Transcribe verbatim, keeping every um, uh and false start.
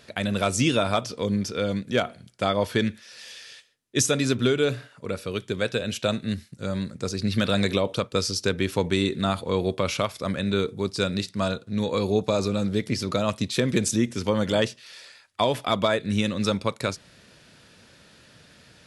einen Rasierer hat. Und ähm, ja, daraufhin ist dann diese blöde oder verrückte Wette entstanden, ähm, dass ich nicht mehr dran geglaubt habe, dass es der B V B nach Europa schafft. Am Ende wurde es ja nicht mal nur Europa, sondern wirklich sogar noch die Champions League. Das wollen wir gleich aufarbeiten hier in unserem Podcast.